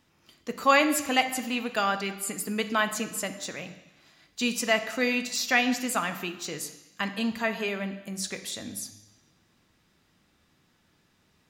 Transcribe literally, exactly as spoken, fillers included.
The coins collectively regarded since the mid-nineteenth century due to their crude, strange design features and incoherent inscriptions.